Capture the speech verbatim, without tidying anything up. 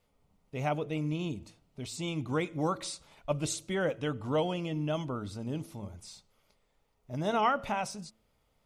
They have what they need. They're seeing great works of the Spirit. They're growing in numbers and influence. And then our passage